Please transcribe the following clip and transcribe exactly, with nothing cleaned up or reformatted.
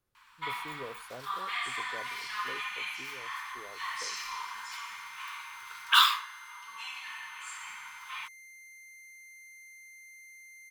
The Senior Center is a gathering place for seniors throughout Turkey.